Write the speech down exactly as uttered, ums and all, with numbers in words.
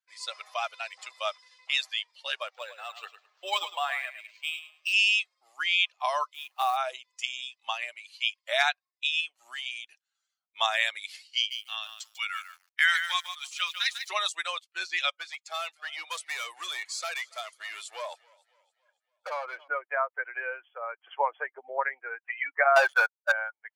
ninety-seven point five and ninety-two point five. He is the play-by-play announcer for the Miami Heat. E. Reed, R E I D, Miami Heat, at E. Reed, Miami Heat on Twitter. Eric, welcome to the show. Thanks for joining us. We know it's busy, a busy time for you. Must be a really exciting time for you as well. Oh, there's no doubt that it is. I uh, just want to say good morning to, to you guys and, and the